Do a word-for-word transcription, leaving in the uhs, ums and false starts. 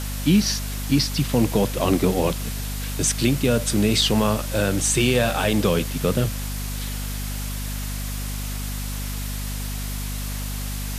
ist, ist sie von Gott angeordnet. Das klingt ja zunächst schon mal ähm, sehr eindeutig, oder?